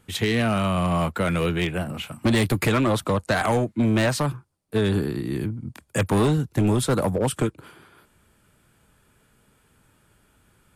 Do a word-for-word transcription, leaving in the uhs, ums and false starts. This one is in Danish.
til at gøre noget ved det, altså. Men Erik, du kender den også godt. Der er jo masser øh, af både det modsatte og vores køn,